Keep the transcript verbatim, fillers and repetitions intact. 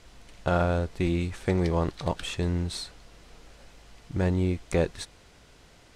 uh, the thing we want, options, menu, get